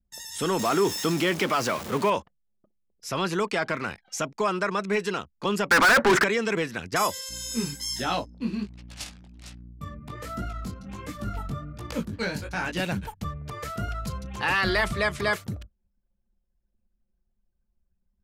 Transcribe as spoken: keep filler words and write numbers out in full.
सुनो बालू, तुम गेट के पास जाओ। रुको, समझ लो क्या करना है। सबको अंदर मत भेजना। कौन सा पेपर है पूछ कर ही अंदर भेजना। जाओ जाओ। आ जाना। Left left left.